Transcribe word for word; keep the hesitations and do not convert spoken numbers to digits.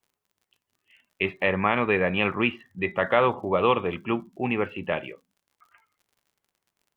Es hermano de Daniel Ruiz, destacado jugador del club Universitario.